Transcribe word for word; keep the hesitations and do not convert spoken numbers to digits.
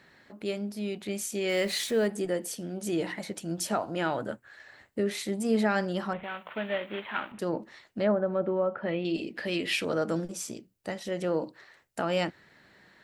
编剧这些设计的情节还是挺巧妙的，就实际上你好像困在机场就没有那么多可以可以说的东西，但是就导演。